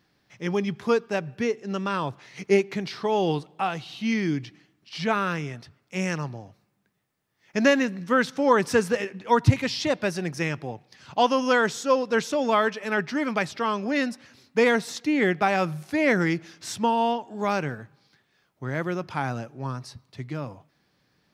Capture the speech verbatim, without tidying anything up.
And when you put that bit in the mouth, it controls a huge, giant animal. And then in verse four, it says that, or take a ship as an example. Although they're so, they're so large and are driven by strong winds, they are steered by a very small rudder wherever the pilot wants to go.